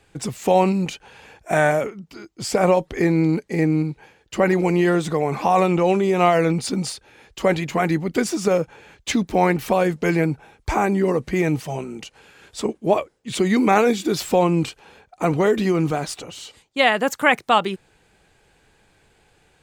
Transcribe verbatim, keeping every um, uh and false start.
It's a fund uh, set up in in twenty-one years ago in Holland, only in Ireland since twenty twenty. But this is a two point five billion pan-European fund. So what? So you manage this fund, and where do you invest it? Yeah, that's correct, Bobby.